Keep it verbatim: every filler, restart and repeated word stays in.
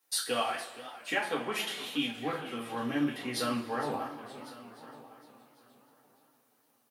Sky. Jacko wished he would have remembered his umbrella.